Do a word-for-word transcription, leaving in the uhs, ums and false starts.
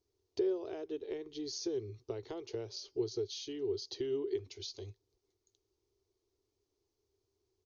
Dale added Angie's sin, by contrast, was that she was too interesting.